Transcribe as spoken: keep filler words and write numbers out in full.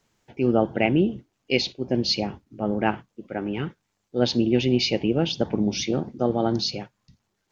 L'objectiu del premi és potenciar, valorar i premiar les millors iniciatives de promoció del valencià.